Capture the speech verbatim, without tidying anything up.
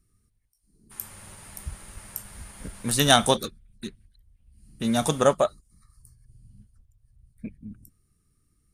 Mesti nyangkut, yang nyangkut berapa?